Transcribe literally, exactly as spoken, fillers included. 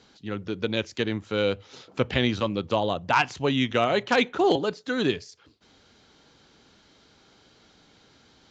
you know, the, the Nets get him for, for pennies on the dollar. That's where you go, okay, cool, let's do this.